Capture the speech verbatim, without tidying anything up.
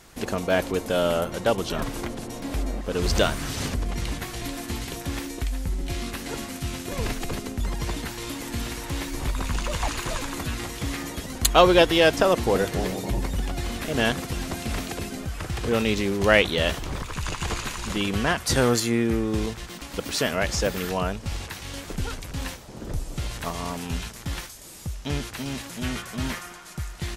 to come back with uh, a double jump, but it was done. Oh, we got the uh, teleporter. Hey man, we don't need you right yet. The map tells you the percent, right? seventy-one. Um. Mm, mm, mm, mm.